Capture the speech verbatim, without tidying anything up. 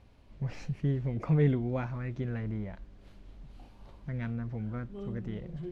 พี่ผมก็ไม่รู้ว่าเขาจะกินอะไรดีอ่ะถ้างั้นนะผมก็ปกติ